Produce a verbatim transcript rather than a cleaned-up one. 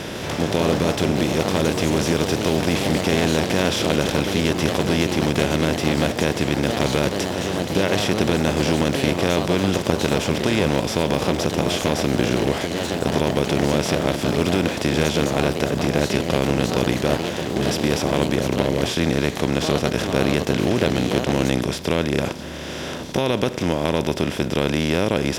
مطالبات بإقالة وزيرة التوظيف ميكائيلا كاش على خلفية قضية مداهمات مكاتب النقابات. داعش يتبنى هجوما في كابل قتل شرطيا وأصاب خمسة أشخاص بجروح. إضرابات واسعة في الأردن احتجاجا على تعديلات قانون الضريبة. من اس بي اس عربي أربعة وعشرين إليكم نشرة الإخبارية الأولى من جود مورنينج أستراليا. طالبت المعارضة الفيدرالية رئيس